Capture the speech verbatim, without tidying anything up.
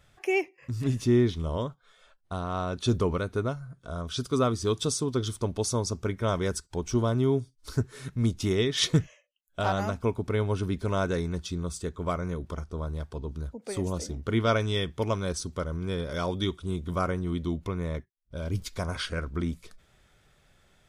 My tiež, no. A čo je dobré teda. A všetko závisí od času, takže v tom poslednom sa prikláňa viac k počúvaniu. My tiež. A nakoľko pri ňom môže vykonávať aj iné činnosti, ako varenie, upratovanie a podobne. Úplne súhlasím. Stejne. Pri varení podľa mňa je super. Mne audiokníh k vareniu idú úplne riťka na šerblík.